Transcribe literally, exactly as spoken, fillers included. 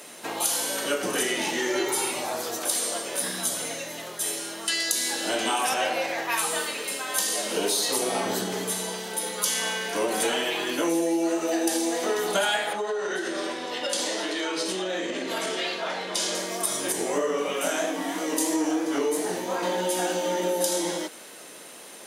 to please you. And my back is sore from bending over backward to just lay the world at your door.